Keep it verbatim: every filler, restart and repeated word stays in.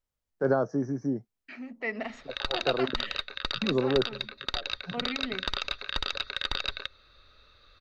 Tenaz, sí, sí, sí. Tenaz. Es terrible. Nosotros le Exacto. decimos tenaz. Horrible.